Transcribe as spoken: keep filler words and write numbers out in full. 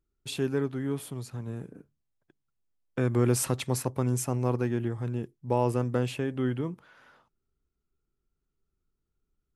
şeyleri duyuyorsunuz hani e, böyle saçma sapan insanlar da geliyor. Hani bazen ben şey duydum.